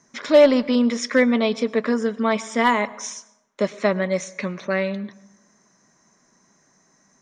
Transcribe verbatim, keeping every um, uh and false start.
I've clearly been discriminated because of my sex, the feminists complain.